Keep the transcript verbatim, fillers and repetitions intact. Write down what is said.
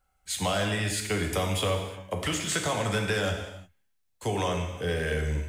smiley, skriv lige thumbs up, og pludselig så kommer der den der kolon, øh,